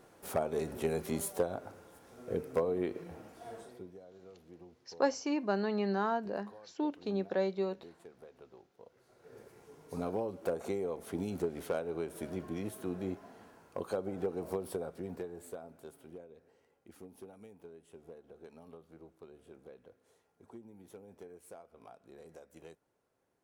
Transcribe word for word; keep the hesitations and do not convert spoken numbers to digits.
fare genetista e poi studiare lo sviluppo. Спасибо, но не надо. Сутки не пройдет. Una volta che ho finito di fare questi tipi di studi, ho capito che forse era più interessante studiare il funzionamento del cervello che non lo sviluppo del cervello. E quindi mi sono interessato, ma direi da direttore.